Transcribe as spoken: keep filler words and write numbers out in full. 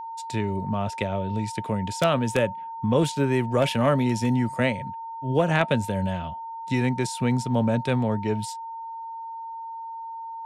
to Moscow, at least according to some, is that most of the Russian army is in Ukraine. What happens there now? Do you think this swings the momentum or gives